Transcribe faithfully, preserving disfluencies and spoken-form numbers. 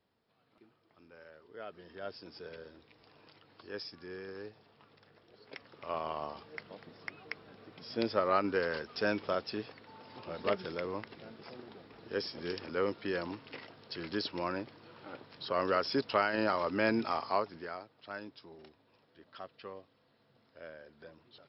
And uh, we have been here since uh, yesterday, uh, since around uh, ten thirty, or about eleven, yesterday, eleven p m till this morning. So we are still trying, our men are out there trying to recapture uh, them.